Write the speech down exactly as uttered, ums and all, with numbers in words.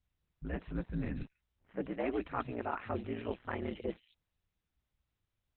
Let's listen in. So today we're talking about how digital signage is